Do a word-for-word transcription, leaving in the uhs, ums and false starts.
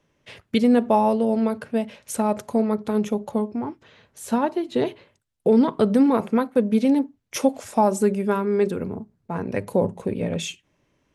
Birine bağlı olmak ve sadık olmaktan çok korkmam. Sadece ona adım atmak ve birine çok fazla güvenme durumu bende korkuyu yaraş-